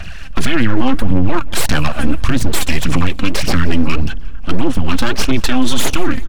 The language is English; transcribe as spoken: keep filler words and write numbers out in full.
A very remarkable work, Stella, and the present state of the white literature in England. A novel that actually tells a story.